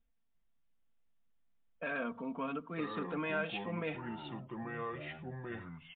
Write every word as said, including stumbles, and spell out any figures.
É, eu concordo com isso. É, Eu eu também acho que o concordo com mer... isso. Eu também acho que o mercado